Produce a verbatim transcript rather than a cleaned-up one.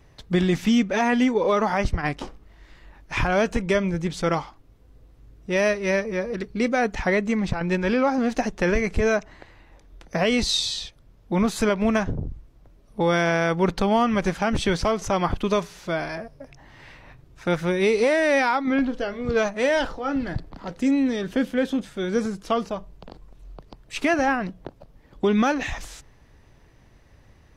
باللي فيه باهلي واروح اعيش معاكي. الحلويات الجامده دي بصراحه. يا يا يا ليه بقى الحاجات دي مش عندنا؟ ليه الواحد ما يفتح التلاجة كده عيش ونص ليمونه وبرطمان ما تفهمش وصلصه محطوطه في في, في ايه ايه يا عم اللي انتوا بتعملوه ده؟ ايه يا اخوانا؟ حاطين الفلفل الاسود في ازازه صلصه؟ مش كده يعني. والملح